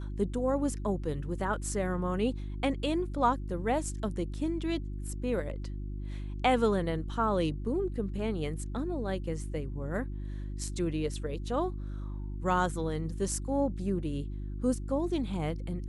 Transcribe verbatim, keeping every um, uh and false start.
the door was opened without ceremony, and in flocked the rest of the kindred spirit. Evelyn and Polly, boon companions unalike as they were, studious Rachel, Rosalind, the school beauty, whose golden head and